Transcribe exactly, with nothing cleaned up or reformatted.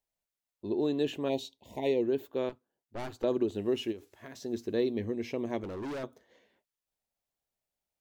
L'ui nishmas Chaya Rivka Bas David, was an anniversary of passing is today. May her neshama have an aliyah.